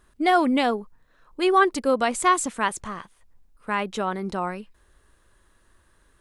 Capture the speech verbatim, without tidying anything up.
No, no, we want to go by Sassafras Path, cried John and Dory.